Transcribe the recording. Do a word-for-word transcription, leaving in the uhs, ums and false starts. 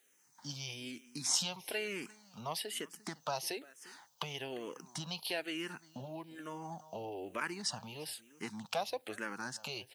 Y, y siempre, no sé si a ti te pase, pero tiene que haber uno o varios amigos. En mi caso, pues la verdad es que